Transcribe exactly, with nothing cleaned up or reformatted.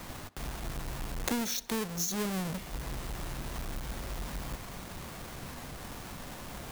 Ты что делаешь?